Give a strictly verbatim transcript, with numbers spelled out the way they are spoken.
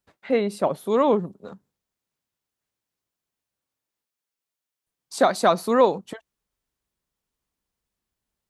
配小酥肉什么的。小小酥肉就